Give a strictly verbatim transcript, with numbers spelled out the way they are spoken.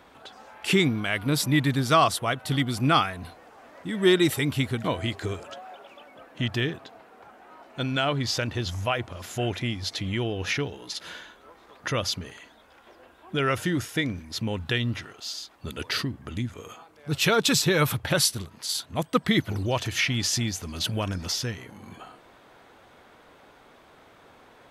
King Magnus needed his ass wiped till he was nine. You really think he could? Oh, he could. He did. And now he's sent his Viper forties to your shores. Trust me, there are few things more dangerous than a true believer. The Church is here for pestilence, not the people. And what if she sees them as one and the same?